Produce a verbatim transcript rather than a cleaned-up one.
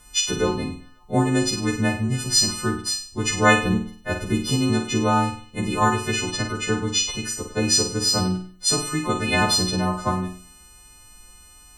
The building, ornamented with magnificent fruit, which ripen at the beginning of July in the artificial temperature which takes the place of the sun, so frequently absent in our climate.